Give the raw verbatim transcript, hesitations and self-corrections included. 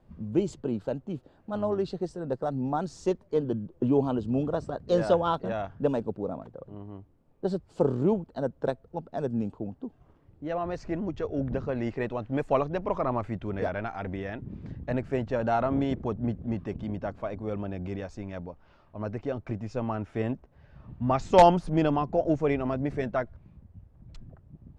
wees preventief. Maar mm. nou lees je gisteren in de krant, man zit in de Johannes Moengrastraat in ja, zijn wagen, ja. de Maikopura man. Mm-hmm. Dus het verruwt en het trekt op en het neemt gewoon toe. Ja, maar misschien moet je ook de gelegenheid, want me volgt dit programma Fitu ja. naar R B N. En ik vind je daarom mee pot met van ik wil meneer Geria Singh hebben. Omdat ik je een kritische man vind. Maar soms, mijn man komt overeen omdat ik vind dat